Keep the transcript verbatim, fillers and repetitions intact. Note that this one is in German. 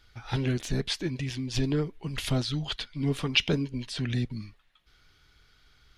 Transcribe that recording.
handelt selbst in diesem Sinne und versucht, nur von Spenden zu leben.